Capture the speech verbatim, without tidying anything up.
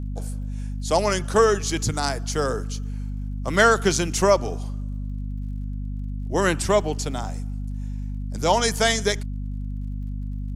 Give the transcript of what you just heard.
So I want to encourage you tonight, church. America's in trouble. We're in trouble tonight. And the only thing that